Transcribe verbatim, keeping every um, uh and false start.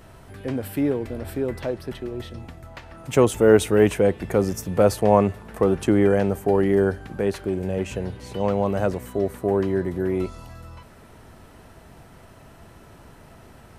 in the field, in a field type situation. I chose Ferris for H V A C because it's the best one for the two-year and the four-year, basically the nation. It's the only one that has a full four-year degree.